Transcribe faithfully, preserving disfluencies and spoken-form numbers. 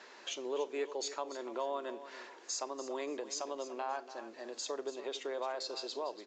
Little vehicles coming and going, and some of them winged and some of them not, and, and it's sort of been the history of I S S as well.